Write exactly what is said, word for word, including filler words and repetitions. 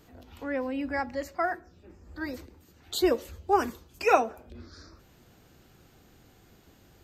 Maria, will you grab this part? Three, two, one, go.